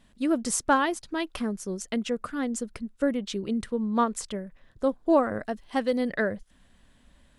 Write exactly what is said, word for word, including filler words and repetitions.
You have despised my counsels, and your crimes have converted you into a monster, the horror of heaven and earth.